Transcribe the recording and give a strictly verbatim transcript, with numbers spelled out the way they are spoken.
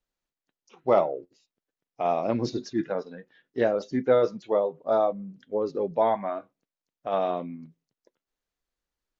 twelve. Uh, I almost said two thousand eight. Yeah, it was two thousand twelve. Um, was Obama. Um,